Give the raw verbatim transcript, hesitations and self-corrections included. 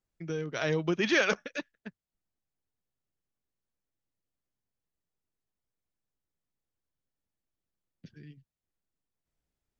Daí eu, aí eu botei dinheiro. Sim.